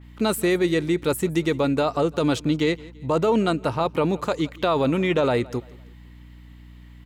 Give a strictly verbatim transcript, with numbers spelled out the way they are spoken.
ನ ಸೇವೆಯಲ್ಲಿ ಪ್ರಸಿದ್ಧಿಗೆ ಬಂದ ಅಲ್ತಮಷ್ನಿಗೆ ಬದೌನ್ನಂತಹ ಪ್ರಮುಖ ಇಕ್ಟಾವನ್ನು ನೀಡಲಾಯಿತು.